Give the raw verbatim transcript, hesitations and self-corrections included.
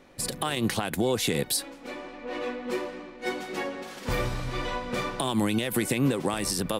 ironclad warships, armoring everything that rises above